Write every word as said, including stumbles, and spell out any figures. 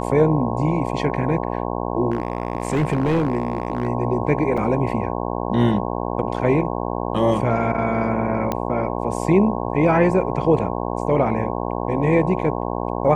حرفيا دي في شركه هناك وتسعين في المية من من الانتاج العالمي فيها، امم انت متخيل؟ ف... اه ف... فالصين هي عايزه تاخدها تستولى عليها، لان هي دي كانت